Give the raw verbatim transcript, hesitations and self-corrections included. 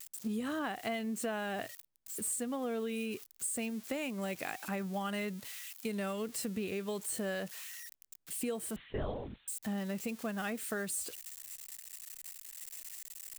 Yeah. And uh, similarly, same thing. Like I, I wanted, you know, to be able to feel fulfilled. And I think when I first